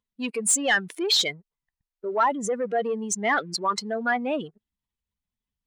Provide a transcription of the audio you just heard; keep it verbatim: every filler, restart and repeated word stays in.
You can see I'm fishing, but why does everybody in these mountains want to know my name?"